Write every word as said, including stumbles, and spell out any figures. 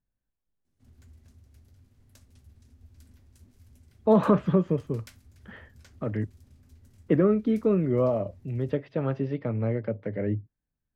ああ、そうそうそう。ある。え、ドンキーコングはめちゃくちゃ待ち時間長かったからい